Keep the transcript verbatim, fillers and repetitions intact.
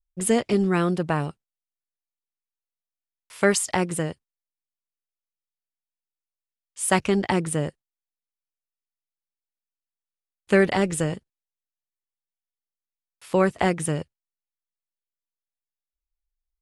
Exit in roundabout. First exit. Second exit. Third exit. Fourth exit.